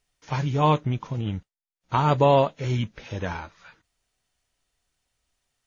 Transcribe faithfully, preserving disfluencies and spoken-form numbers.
فریاد می‌کنیم ابا ای پدر.